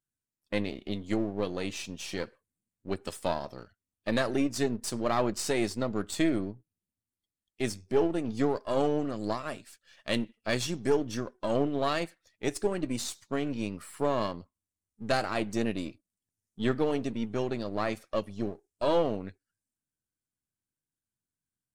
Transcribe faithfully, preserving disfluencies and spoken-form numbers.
and in your relationship with the Father. And that leads into what I would say is number two, is building your own life. And as you build your own life, it's going to be springing from that identity. You're going to be building a life of your own